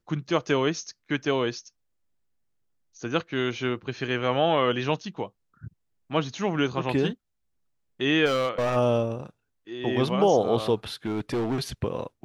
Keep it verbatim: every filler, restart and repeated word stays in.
counter-terroriste que terroriste. C'est-à-dire que je préférais vraiment euh, les gentils, quoi. Moi, j'ai toujours voulu être un Ok. gentil. Et, euh, Bah, et voilà, heureusement en ça... soi, parce que terroriste, c'est pas